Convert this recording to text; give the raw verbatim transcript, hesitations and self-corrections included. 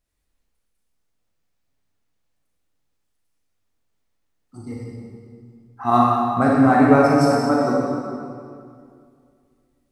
Okay. हाँ, मैं तुम्हारी बात से सहमत हूँ।